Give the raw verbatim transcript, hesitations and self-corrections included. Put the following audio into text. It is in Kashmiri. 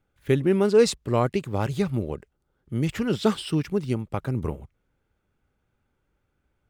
فلمہ منٛز ٲسۍ پلاٹٕکۍ واریاہ موڑ! مےٚ چھنہٕ زانٛہہ سوچمت یم پکن برٛونٛٹھ۔